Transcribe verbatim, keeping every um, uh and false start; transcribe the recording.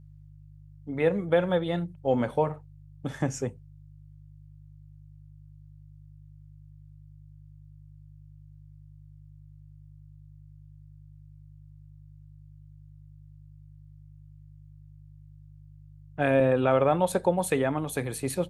Ver- verme bien o mejor. Sí. Eh, la verdad no sé cómo se llaman los ejercicios,